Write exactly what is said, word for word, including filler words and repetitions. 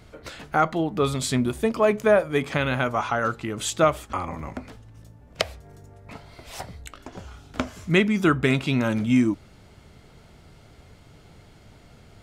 Apple doesn't seem to think like that. They kind of have a hierarchy of stuff. I don't know. Maybe they're banking on you.